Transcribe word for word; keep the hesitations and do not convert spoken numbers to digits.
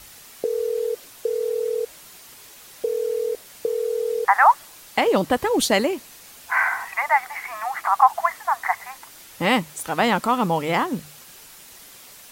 Allô? Hey, on t'attend au chalet. Je viens d'arriver chez nous, je suis encore coincée dans le trafic. Hein? Tu travailles encore à Montréal?